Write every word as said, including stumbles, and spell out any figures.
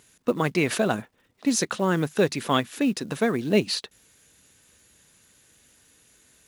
But my dear fellow, it is a climb of thirty-five feet at the very least.